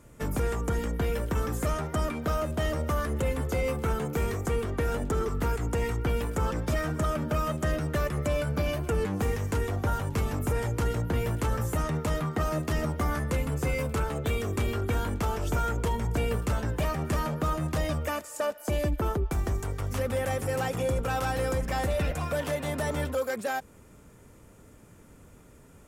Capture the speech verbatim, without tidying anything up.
Забирай все лайки и проваливай скорее. Больше тебя не жду, как за...